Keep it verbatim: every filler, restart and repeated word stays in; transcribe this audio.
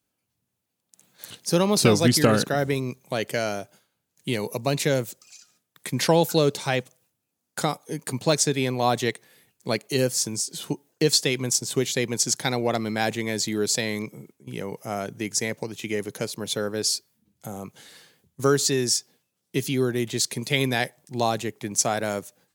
So it almost so sounds like you're start, describing like a, you know, a bunch of control flow type co- complexity and logic, like ifs and sw- if statements and switch statements is kind of what I'm imagining as you were saying, you know, uh, the example that you gave of customer service, um, versus if you were to just contain that logic inside of